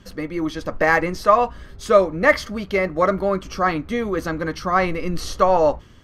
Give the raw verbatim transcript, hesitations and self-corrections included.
Maybe it was just a bad install. So next weekend, what I'm going to try and do is I'm going to try and install